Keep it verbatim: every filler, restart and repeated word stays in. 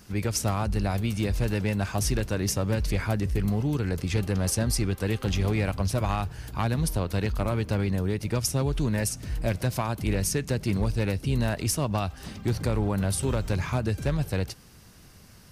بقفص عاد العبيدي أفاد بأن حصيلة الإصابات في حادث المرور الذي جد مساء أمس بالطريق الجهوية رقم سبعة على مستوى طريق الرابطة بين ولاية قفصة وتونس ارتفعت إلى ستة وثلاثين إصابة. يذكر أن صورة الحادث تمثلت